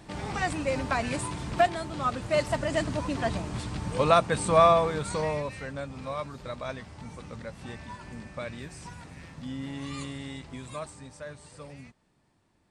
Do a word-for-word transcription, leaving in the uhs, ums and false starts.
Um brasileiro em Paris, Fernando Nobre. Ele se apresenta um pouquinho pra gente. Olá pessoal, eu sou Fernando Nobre, trabalho com fotografia aqui em Paris e, e os nossos ensaios são